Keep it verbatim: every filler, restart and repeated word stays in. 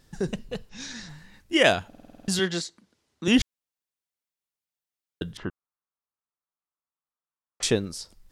Yeah, these are just these traditions.